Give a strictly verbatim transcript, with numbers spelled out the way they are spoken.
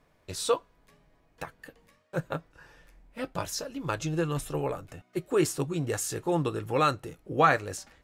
Adesso, tac, è apparsa l'immagine del nostro volante. E questo quindi a secondo del volante wireless